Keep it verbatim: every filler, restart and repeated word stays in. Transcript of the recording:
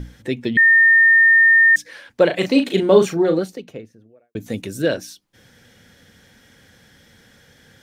think that, but I think in most realistic cases, what I would think is this.